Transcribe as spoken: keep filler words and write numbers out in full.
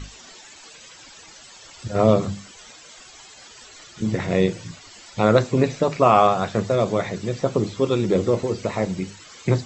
اه، دي حقيقة. انا بس نفسي اطلع عشان سبب واحد، نفسي اخد الصورة اللي بياخدوها فوق السحاب دي.